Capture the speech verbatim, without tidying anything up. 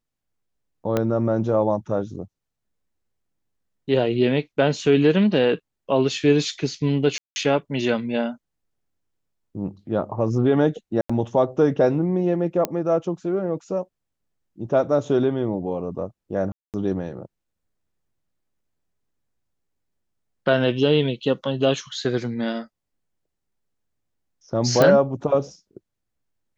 O yönden bence avantajlı. Ya yemek ben söylerim de alışveriş kısmında çok şey yapmayacağım ya. Hı. Ya hazır yemek, yani mutfakta kendin mi yemek yapmayı daha çok seviyorsun yoksa internetten söylemeyi mi bu arada? Yani hazır yemeği mi? Ben evde yemek yapmayı daha çok severim ya. Sen Sen? bayağı bu tarz